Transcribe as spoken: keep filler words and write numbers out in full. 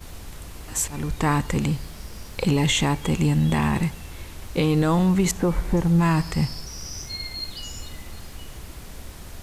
Salutateli e lasciateli andare e non vi soffermate